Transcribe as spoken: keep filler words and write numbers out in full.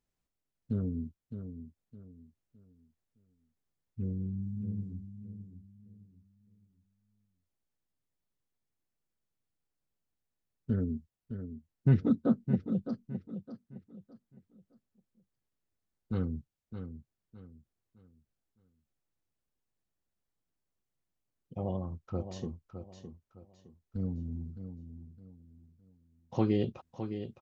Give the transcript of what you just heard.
음, 음, 음, 음, 음, 음, 음, 음, 음, 음, 음, 어, 그렇지. 음, 거기,